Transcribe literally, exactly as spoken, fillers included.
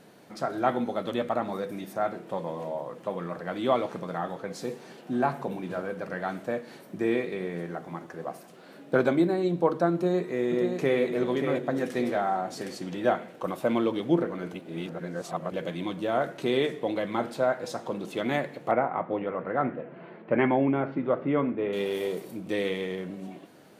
La convocatoria para modernizar todos todo los regadíos a los que podrán acogerse las comunidades de regantes de eh, la comarca de Baza. Pero también es importante eh, que el Gobierno de España tenga sensibilidad. Conocemos lo que ocurre con el y le pedimos ya que ponga en marcha esas conducciones para apoyo a los regantes. Tenemos una situación de, de